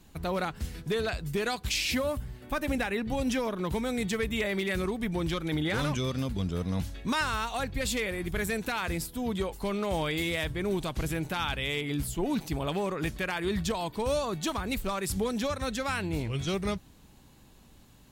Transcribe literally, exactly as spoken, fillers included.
ora del The Rock Show. Fatemi dare il buongiorno come ogni giovedì a Emiliano Rubi. Buongiorno Emiliano. Buongiorno, buongiorno. Ma ho il piacere di presentare in studio con noi, è venuto a presentare il suo ultimo lavoro letterario, Il Gioco, Giovanni Floris. Buongiorno Giovanni. Buongiorno.